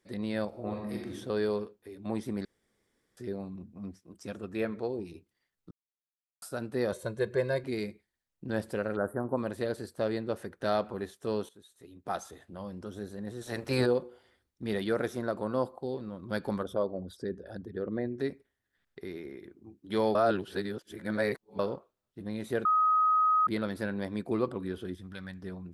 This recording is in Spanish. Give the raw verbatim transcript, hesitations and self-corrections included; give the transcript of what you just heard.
tenido un episodio eh, muy similar hace un, un cierto tiempo y bastante, bastante pena que nuestra relación comercial se está viendo afectada por estos este, impases, ¿no? Entonces, en ese sentido, mire, yo recién la conozco, no, no he conversado con usted anteriormente. Eh, yo a Lucerio sí que me he dejado, si bien es cierto, bien lo mencionan, no es mi culpa porque yo soy simplemente un